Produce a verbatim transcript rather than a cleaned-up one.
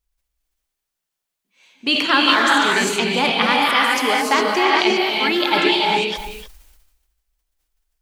Become our student and get access to effective and free education.